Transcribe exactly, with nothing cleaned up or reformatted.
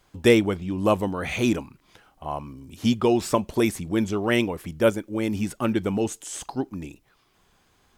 day, whether you love him or hate him. Um, he goes someplace, he wins a ring, or if he doesn't win, he's under the most scrutiny.